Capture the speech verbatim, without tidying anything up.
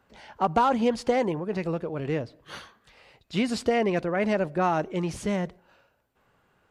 about him standing. We're going to take a look at what it is. Jesus standing at the right hand of God, and he said,